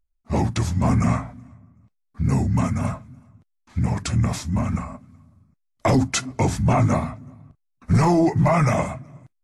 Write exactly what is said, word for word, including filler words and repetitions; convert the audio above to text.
Out of mana. No mana. Not enough mana. Out of mana. No mana.